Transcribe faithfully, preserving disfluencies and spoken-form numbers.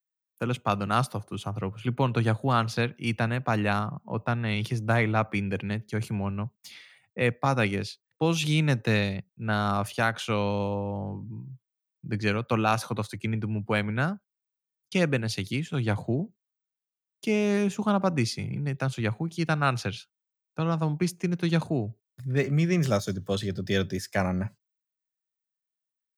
Τέλος πάντων, άστο αυτούς τους ανθρώπους. Λοιπόν, το Yahoo Answer ήταν παλιά, όταν ε, είχες dial-up ίντερνετ και όχι μόνο, ε, πάταγες πώς γίνεται να φτιάξω, δεν ξέρω, το λάστιχο του αυτοκινήτου μου που έμεινα, και έμπαινες εκεί στο Yahoo και σου είχαν απαντήσει. Είναι, ήταν στο Yahoo και ήταν answers. Τώρα θα μου πεις τι είναι το Yahoo. Δε, μην δίνεις λάθος εντυπώσεις για το τι ερωτήσεις κάνανε.